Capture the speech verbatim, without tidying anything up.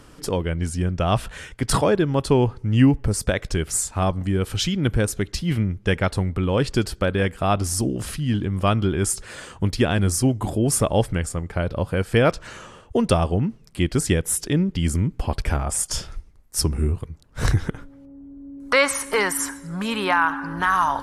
organisieren darf. Getreu dem Motto New Perspectives haben wir verschiedene Perspektiven der Gattung beleuchtet, bei der gerade so viel im Wandel ist und die eine so große Aufmerksamkeit auch erfährt. Und darum geht es jetzt in diesem Podcast zum Hören. This is Media Now.